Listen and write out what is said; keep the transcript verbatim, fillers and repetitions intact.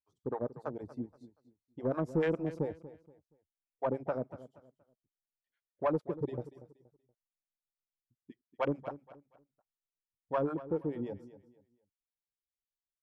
pero gatos agresivos. Y van a ser, no sé, cuarenta gatos. ¿Cuál escogerías? cuarenta. ¿Cuál preferirías?